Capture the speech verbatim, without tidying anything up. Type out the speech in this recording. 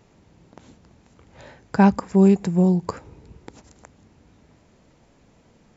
как воет волк